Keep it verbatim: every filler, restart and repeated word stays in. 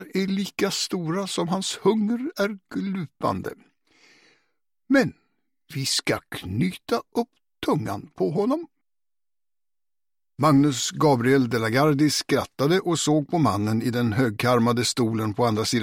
är lika stora som hans hunger är glupande. Men vi ska knyta upp tungan på honom. Magnus Gabriel de la Gardie skrattade och såg på mannen i den högkarmade stolen på andra sidan